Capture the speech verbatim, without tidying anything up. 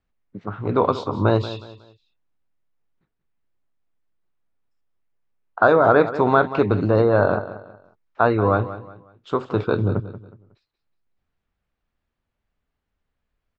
فحميدو اصلا ماشي. ايوه عرفته، مركب اللي هي. ايوه ايوه، شفت الفيلم ده.